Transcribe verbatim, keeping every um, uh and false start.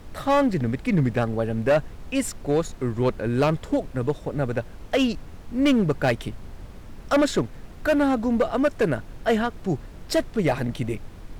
ꯊꯥꯡꯖ ꯅꯨꯃꯤꯠꯀꯤ ꯅꯨꯃꯤꯗꯥꯡꯋꯥꯏꯔꯝꯗ ꯏꯁ coast road ꯂꯥꯟꯊꯣꯛꯅꯕ ꯍꯣꯠꯅꯕꯗ ꯑꯩ ꯅꯤꯡꯕ ꯀꯥꯏꯈꯤ, ꯑꯃꯁꯨꯡ ꯀꯅꯥꯒꯨꯝꯕ ꯑꯃꯠꯇꯅ ꯑꯩꯍꯥꯛꯄꯨ ꯆꯠꯄ ꯌꯥꯍꯟꯈꯤꯗꯦ꯫